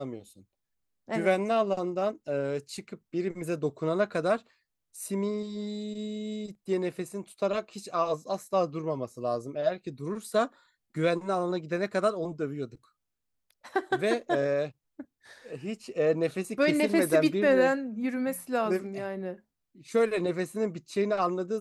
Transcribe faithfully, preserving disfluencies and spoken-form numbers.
alamıyorsun. Evet. Güvenli alandan e, çıkıp birimize dokunana kadar simit diye nefesini tutarak hiç ağız asla durmaması lazım. Eğer ki durursa güvenli alana gidene kadar onu dövüyorduk. Ve e, hiç e, nefesi Böyle nefesi kesilmeden birine bitmeden yürümesi lazım nef- yani. şöyle nefesinin biteceğini anladığı